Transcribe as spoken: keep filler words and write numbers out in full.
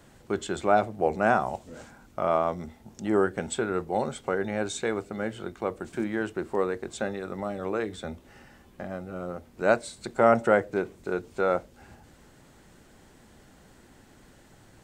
which is laughable now. Right. Um, you were considered a bonus player, and you had to stay with the Major League club for two years before they could send you to the minor leagues, and and uh, that's the contract that that. Uh,